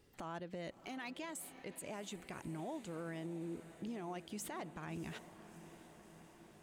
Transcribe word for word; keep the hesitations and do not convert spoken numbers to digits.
thought of it. And I guess it's as you've gotten older and, you know, like you said, buying a